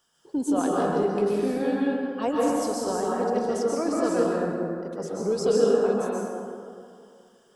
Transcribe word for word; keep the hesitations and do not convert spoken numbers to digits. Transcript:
Sein, in dem Gefühl, eins zu sein mit etwas Größerem, etwas Größerem als